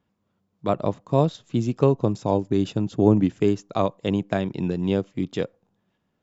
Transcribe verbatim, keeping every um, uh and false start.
but of course physical consultations won't be phased out anytime in the near future